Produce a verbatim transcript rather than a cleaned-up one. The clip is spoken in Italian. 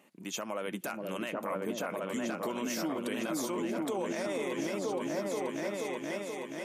diciamo la verità, diciamo non, la verità, è proprio, diciamo, non è proprio più conosciuto in assoluto, è